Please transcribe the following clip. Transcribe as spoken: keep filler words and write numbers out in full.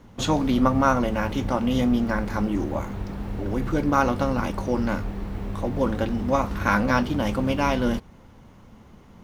โชคดีมากๆเลยนะที่ตอนนี้ยังมีงานทำอยู่อะโอ้ยเพื่อนบ้านเราตั้งหลายคนน่ะเขาบ่นกันว่าหางานที่ไหนก็ไม่ได้เลย